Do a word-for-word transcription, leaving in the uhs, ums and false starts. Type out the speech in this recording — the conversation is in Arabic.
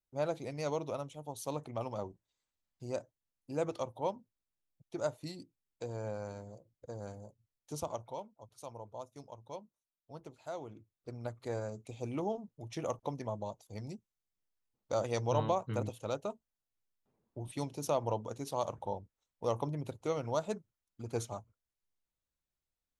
لك لان هي برضو انا مش عارف اوصل لك المعلومه قوي. هي لعبه ارقام، بتبقى في آه آه تسع ارقام او تسع مربعات فيهم ارقام، وانت بتحاول انك آه، تحلهم وتشيل الارقام دي مع بعض، فاهمني؟ بقى هي اه مربع ثلاثة فهمت. في ثلاثة، وفيهم تسع مربع تسع ارقام، والارقام دي مترتبه من واحد لتسعه.